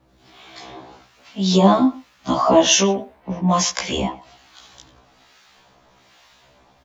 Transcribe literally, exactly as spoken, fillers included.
Я нахожу в Москве.